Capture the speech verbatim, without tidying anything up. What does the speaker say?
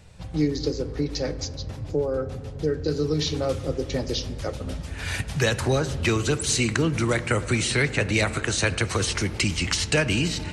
used as a pretext for their dissolution of, of the transition government. That was Joseph Siegel, Director of Research at the Africa Center for Strategic Studies.